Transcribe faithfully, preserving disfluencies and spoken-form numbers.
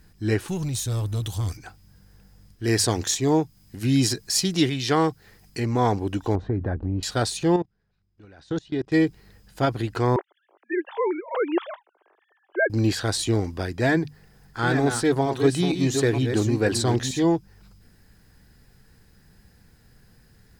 les fournisseurs de drones. Les sanctions visent six dirigeants et membres du conseil d'administration de la société fabricant des drones. L'administration Biden a annoncé vendredi une série de nouvelles sanctions